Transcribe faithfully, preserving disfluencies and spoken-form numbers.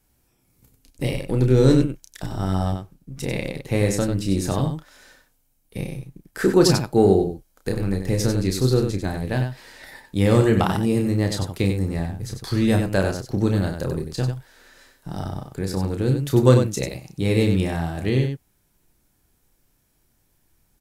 네, 오늘은 어, 이제 대선지서, 예, 크고 작고 때문에 대선지, 소선지가 아니라 예언을 많이 했느냐 적게 했느냐, 그래서 분량 따라서 구분해 놨다고 그랬죠. 어, 그래서 오늘은 두 번째 예레미야를